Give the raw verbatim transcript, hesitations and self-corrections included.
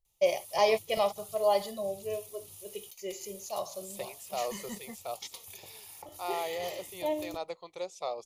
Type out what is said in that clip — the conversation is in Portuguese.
É, aí eu fiquei, nossa, se eu for lá de novo, eu vou, vou ter que dizer sem salsa. Não sem dá. salsa, sem salsa. Ah, é, assim, eu não tenho nada contra a salsa.